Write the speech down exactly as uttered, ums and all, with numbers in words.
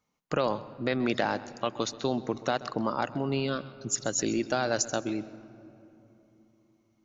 Però, ben mirat, el costum portat com a harmonia ens facilita l'estabilitat.